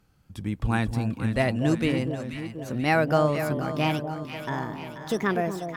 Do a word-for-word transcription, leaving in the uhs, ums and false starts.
to be planting in that new bin, some marigolds, some organic uh, cucumbers,